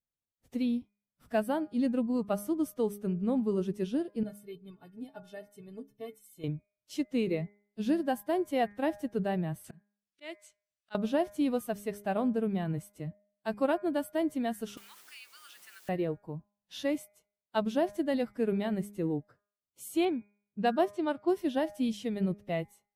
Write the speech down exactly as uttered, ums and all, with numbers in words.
три. В казан или другую посуду с толстым дном выложите жир и на среднем огне обжарьте минут пять-семь. четыре. Жир достаньте и отправьте туда мясо. пять. Обжарьте его со всех сторон до румяности. Аккуратно достаньте мясо шумовкой и выложите на тарелку. шесть. Обжарьте до легкой румяности лук. семь. Добавьте морковь и жарьте еще минут пять.